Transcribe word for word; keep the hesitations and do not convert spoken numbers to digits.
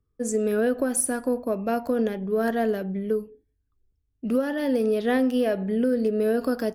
zimewekwa sako kwa bako na duara la bluu. Duara lenye rangi ya bluu limewekwa